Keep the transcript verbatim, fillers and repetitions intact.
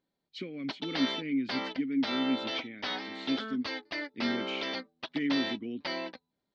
So I'm, what I'm saying is it's given goalies a chance. It's a system in which favors the goaltender.